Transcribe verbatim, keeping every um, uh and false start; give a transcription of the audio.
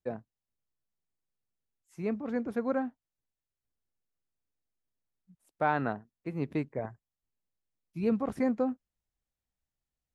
Ya. ¿cien por ciento segura? Hispana. ¿Qué significa? ¿cien por ciento?